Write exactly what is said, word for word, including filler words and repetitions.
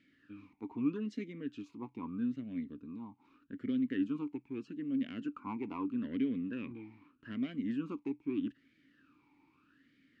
뭐 공동 책임을 질 수밖에 없는 상황이거든요. 그러니까 이준석 대표의 책임론이 아주 강하게 나오기는 어려운데 네. 다만 이준석 대표의 입